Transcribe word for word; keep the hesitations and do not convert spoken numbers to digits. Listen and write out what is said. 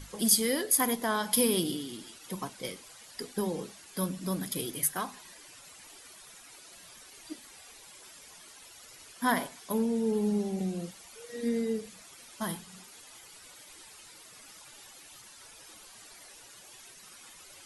移住された経緯とかってどどうどどんな経緯ですか？はい。おー。へー。はい。